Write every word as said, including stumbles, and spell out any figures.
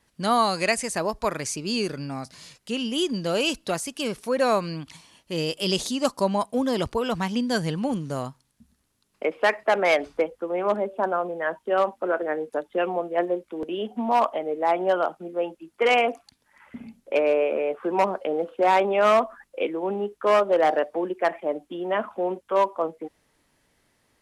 No, gracias a vos por recibirnos. Qué lindo esto. Así que fueron eh, elegidos como uno de los pueblos más lindos del mundo. Exactamente. Tuvimos esa nominación por la Organización Mundial del Turismo en el año dos mil veintitrés. Eh, fuimos en ese año el único de la República Argentina junto con